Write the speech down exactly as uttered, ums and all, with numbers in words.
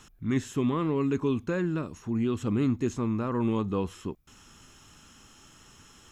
Messo mano alle coltella, furiosamente s'andarono addosso.